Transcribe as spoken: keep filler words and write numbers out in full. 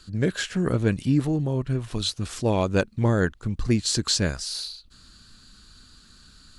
The mixture of an evil motive was the flaw that marred complete success.